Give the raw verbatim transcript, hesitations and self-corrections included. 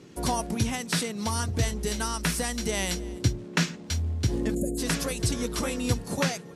Comprehension, mind bending, I'm sending infection straight to your cranium quick.